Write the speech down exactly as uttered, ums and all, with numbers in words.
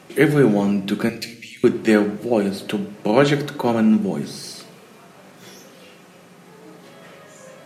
everyone to contribute their voice to Project Common Voice.